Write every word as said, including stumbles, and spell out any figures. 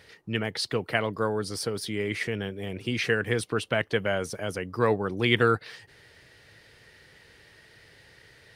New Mexico Cattle Growers Association, and, and he shared his perspective as, as a grower leader.